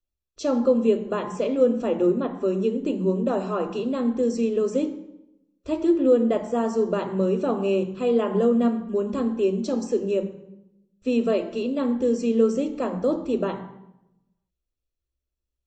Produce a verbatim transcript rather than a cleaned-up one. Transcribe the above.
Trong công việc, bạn sẽ luôn phải đối mặt với những tình huống đòi hỏi kỹ năng tư duy logic. Thách thức luôn đặt ra dù bạn mới vào nghề hay làm lâu năm muốn thăng tiến trong sự nghiệp. Vì vậy, kỹ năng tư duy logic càng tốt thì bạn